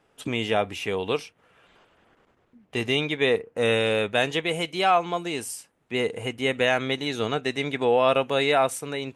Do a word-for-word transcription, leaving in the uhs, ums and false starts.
tutmayacağı bir şey olur. Dediğin gibi e, bence bir hediye almalıyız. Bir hediye beğenmeliyiz ona. Dediğim gibi o arabayı aslında